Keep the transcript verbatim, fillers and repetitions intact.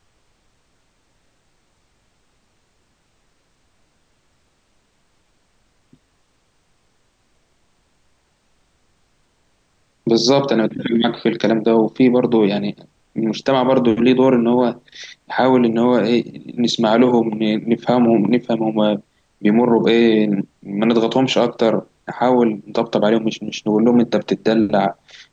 بالظبط، انا بتفق معاك في الكلام ده. وفي برضه يعني المجتمع برضه ليه دور ان هو يحاول ان هو ايه نسمع لهم، ن- نفهمهم، نفهم هم بيمروا بايه، ما نضغطهمش اكتر، نحاول نطبطب عليهم، مش مش نقول لهم انت بتدلع،